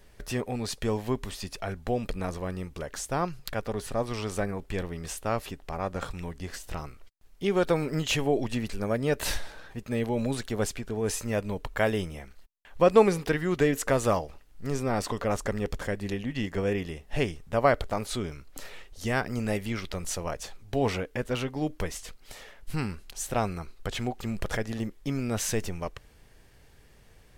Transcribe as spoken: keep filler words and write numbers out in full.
Затем он успел выпустить альбом под названием Black Star, который сразу же занял первые места в хит-парадах многих стран. И в этом ничего удивительного нет, ведь на его музыке воспитывалось не одно поколение. В одном из интервью Дэвид сказал: «Не знаю, сколько раз ко мне подходили люди и говорили: «Хей, давай потанцуем». Я ненавижу танцевать. Боже, это же глупость». Хм, странно, почему к нему подходили именно с этим вопросом.